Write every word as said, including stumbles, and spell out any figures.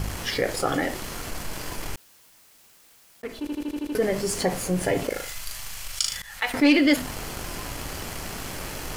strips on it. And it just tucks inside there. I've created this